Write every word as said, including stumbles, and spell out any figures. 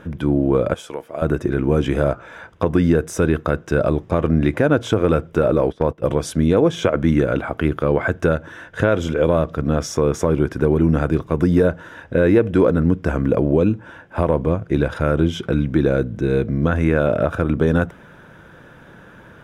تبدو أشرف عادت إلى الواجهة قضية سرقة القرن اللي كانت شغلت الأوساط الرسمية والشعبية الحقيقة، وحتى خارج العراق الناس صاروا يتداولون هذه القضية. يبدو أن المتهم الأول هرب إلى خارج البلاد. ما هي آخر البيانات؟